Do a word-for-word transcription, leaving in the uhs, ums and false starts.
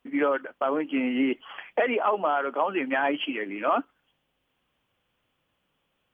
ပြီးတော့ပတ်ဝန်းကျင်ရေးအဲ့ဒီအောက်မှာတော့ခေါင်းစဉ်အများကြီးရှိတယ်လीနော်